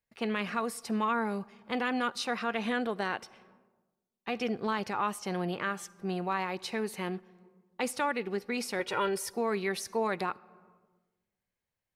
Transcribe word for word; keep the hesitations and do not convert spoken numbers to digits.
in my house tomorrow, and I'm not sure how to handle that. I didn't lie to Austin when he asked me why I chose him. I started with research on score your score dot com.